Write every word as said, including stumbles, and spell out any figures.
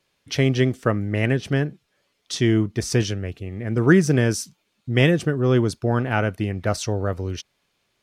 changing from management to decision making. And the reason is management really was born out of the Industrial Revolution.